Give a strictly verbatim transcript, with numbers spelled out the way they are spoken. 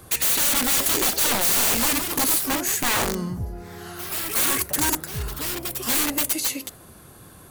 Unutmuşum. Artık hayrete çek.